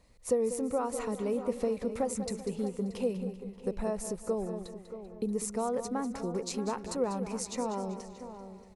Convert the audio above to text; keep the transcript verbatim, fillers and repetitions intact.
Sir Isumbras had laid the fatal present of the heathen king, the purse of gold, in the scarlet mantle which he wrapped around his child.